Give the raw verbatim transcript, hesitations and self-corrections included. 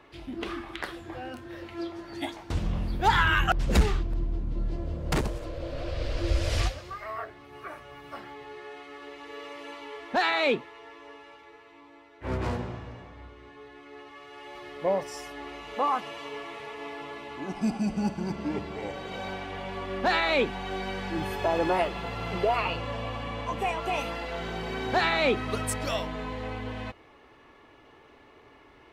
Hei! Bos. Bos. Hei! Spider-Man, die. Okay, okay. Hey! Let's go.